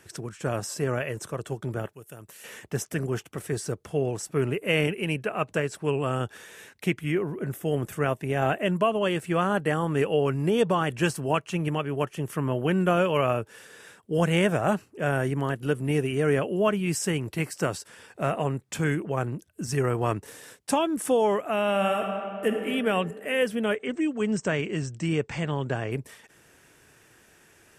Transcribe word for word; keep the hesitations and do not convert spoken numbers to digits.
which uh, Sarah and Scott are talking about with um, distinguished Professor Paul Spoonley. And any updates will uh, keep you informed throughout the hour. And by the way, if you are down there or nearby just watching, you might be watching from a window or a whatever, uh, you might live near the area. What are you seeing? Text us uh, on two one zero one. Time for uh, an email. As we know, every Wednesday is Dear Panel Day.